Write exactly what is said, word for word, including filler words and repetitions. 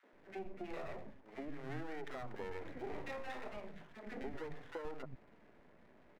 He's really accommodating. He's just so